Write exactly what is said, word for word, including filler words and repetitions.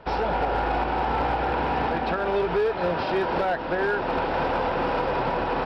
Simple. They turn a little bit and it'll shift back there.